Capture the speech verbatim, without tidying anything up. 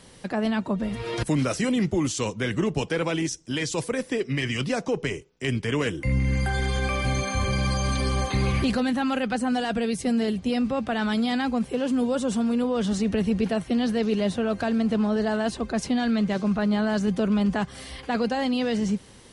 La cadena COPE. Fundación Impulso del Grupo Tervalis les ofrece Mediodía COPE en Teruel. Y comenzamos repasando la previsión del tiempo para mañana, con cielos nubosos o muy nubosos y precipitaciones débiles o localmente moderadas, ocasionalmente acompañadas de tormenta. La cota de nieve se